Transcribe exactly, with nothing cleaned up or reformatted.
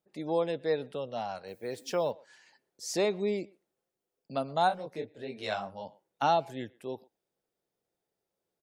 ti vuole perdonare, perciò segui man mano che preghiamo, apri il tuo